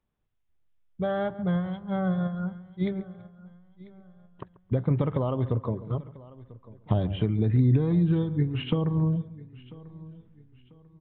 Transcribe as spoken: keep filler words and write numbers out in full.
ده كان ترك العربي تركان صح؟ عايش الذي لا يجابه الشر.